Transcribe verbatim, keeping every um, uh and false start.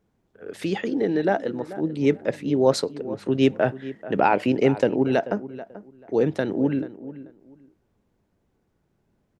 في حين ان لا، المفروض يبقى في وسط، المفروض يبقى نبقى عارفين امتى نقول لا وامتى نقول